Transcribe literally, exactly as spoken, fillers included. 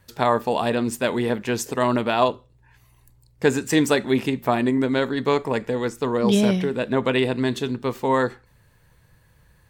powerful items that we have just thrown about? Because it seems like we keep finding them every book. Like there was the Royal yeah. Scepter that nobody had mentioned before.